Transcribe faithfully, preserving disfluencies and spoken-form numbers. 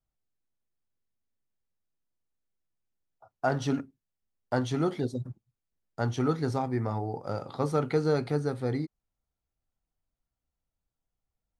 انشل انشيلوتي يا صاحبي. انشيلوتي يا صاحبي، ما هو آه، خسر كذا كذا فريق.